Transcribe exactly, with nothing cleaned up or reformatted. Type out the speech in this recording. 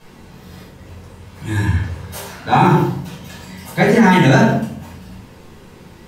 À, đó. Cái thứ hai nữa,